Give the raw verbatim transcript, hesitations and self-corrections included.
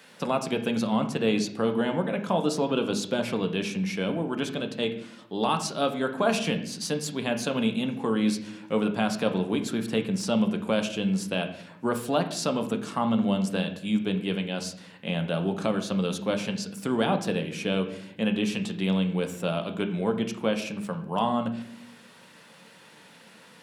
So lots of good things on today's program. We're going to call this a little bit of a special edition show where we're just going to take lots of your questions. Since we had so many inquiries over the past couple of weeks, we've taken some of the questions that reflect some of the common ones that you've been giving us, and uh, we'll cover some of those questions throughout today's show, in addition to dealing with uh, a good mortgage question from Ron.